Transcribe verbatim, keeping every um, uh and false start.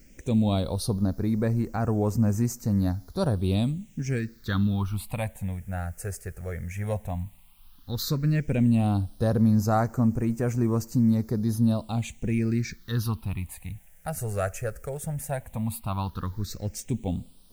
K tomu aj osobné príbehy a rôzne zistenia, ktoré viem, že ťa môžu stretnúť na ceste tvojim životom. Osobne pre mňa termín zákon príťažlivosti niekedy znel až príliš ezotericky. A zo začiatkov som sa k tomu stával trochu s odstupom.